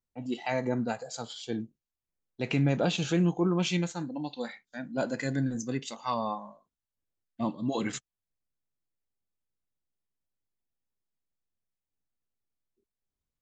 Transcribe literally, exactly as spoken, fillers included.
دي حاجه جامده هتحصل في الفيلم. لكن ما يبقاش الفيلم كله ماشي مثلا بنمط واحد، فاهم؟ لا ده كده بالنسبه لي بصراحه مقرف.